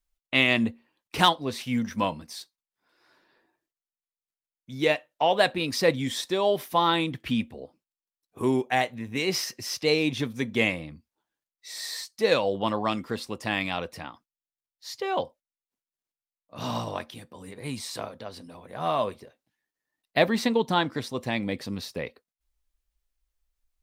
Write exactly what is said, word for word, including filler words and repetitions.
and countless huge moments. Yet, all that being said, you still find people who, at this stage of the game, still want to run Chris Letang out of town. Still. Oh, I can't believe it. He so doesn't know it. Oh, he did. Every single time Chris Letang makes a mistake,